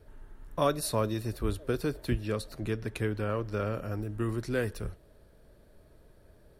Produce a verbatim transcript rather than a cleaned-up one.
I decided it was better to just get the code out there and improve it later.